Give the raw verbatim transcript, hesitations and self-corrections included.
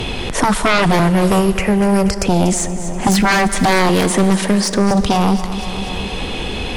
So far then are they eternal entities, whose rights die as in the first Olympiad.